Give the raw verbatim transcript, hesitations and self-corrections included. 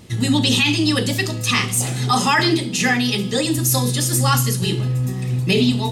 We will be handing you a difficult task, a hardened journey, and billions of souls just as lost as we were. Maybe you won't